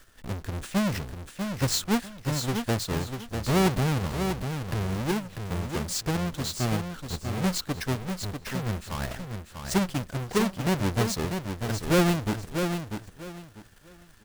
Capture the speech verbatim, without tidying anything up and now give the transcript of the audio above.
In confusion, the swift English vessels bore down on and rigged from stem to stern with musketry and cannon fire, sinking a great naval vessel and throwing